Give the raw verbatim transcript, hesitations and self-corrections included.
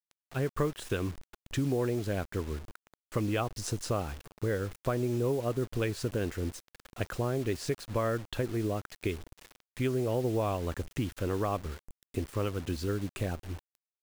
I approached them two mornings afterward from the opposite side, where, finding no other place of entrance, I climbed a six-barred, tightly locked gate, feeling all the while like a thief and a robber in front of a deserted cabin.